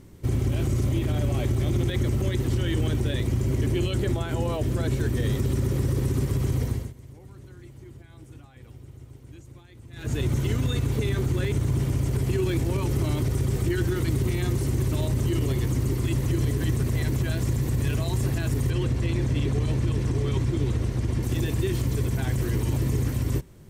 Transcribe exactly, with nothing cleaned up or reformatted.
That's the speed I like. Now I'm going to make a point to show you one thing. If you look at my oil pressure gauge, over thirty-two pounds at idle. This bike has a fueling cam plate, a fueling oil pump, gear-driven cams. It's all fueling. It's a complete fueling reefer cam chest, and it also has a billet K and B oil filter oil cooler, in addition to the factory oil cooler.